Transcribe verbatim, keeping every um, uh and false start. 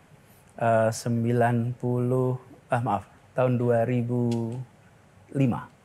uh, sembilan puluh, ah maaf, tahun dua ribu lima.